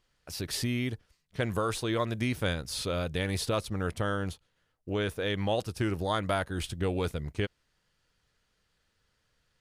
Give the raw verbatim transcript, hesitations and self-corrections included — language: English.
succeed. Conversely, on the defense, uh, Danny Stutzman returns with a multitude of linebackers to go with him.